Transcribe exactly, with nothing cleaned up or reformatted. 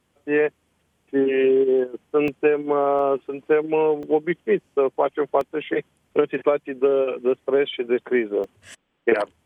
și suntem, suntem obișnuiți să facem față și în situații de, de stres și de criză. Iar